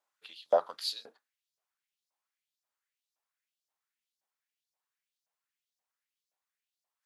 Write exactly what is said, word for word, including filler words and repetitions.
O que, que vai acontecer?